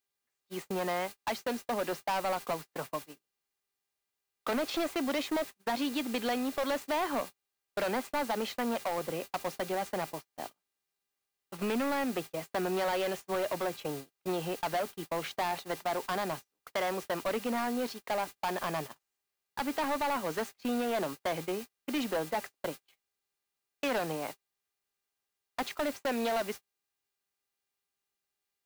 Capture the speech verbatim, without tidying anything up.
stísněné, až jsem z toho dostávala klaustrofobii. Konečně si budeš moct zařídit bydlení podle svého, pronesla zamyšleně Audrey a posadila se na postel. V minulém bytě jsem měla jen svoje oblečení, knihy a velký polštář ve tvaru ananasu, kterému jsem originálně říkala pan Ananas. A vytahovala ho ze skříně jenom tehdy, když byl Dax pryč. Ironie. Ačkoliv jsem měla vys...